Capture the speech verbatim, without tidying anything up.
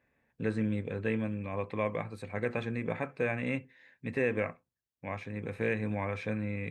لازم يبقى دايما على اطلاع بأحدث الحاجات عشان يبقى حتى يعني ايه متابع، وعشان يبقى فاهم، وعلشان